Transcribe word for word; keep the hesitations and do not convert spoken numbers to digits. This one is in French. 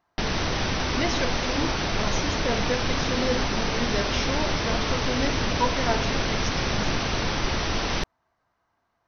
Mais surtout, un système perfectionné de conduit d'air chaud qui entretenait une température exquise.